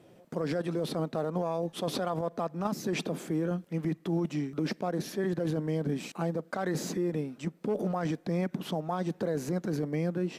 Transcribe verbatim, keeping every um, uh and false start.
Projeto de lei orçamentária anual só será votado na sexta-feira, em virtude dos pareceres das emendas ainda carecerem de pouco mais de tempo, são mais de trezentas emendas.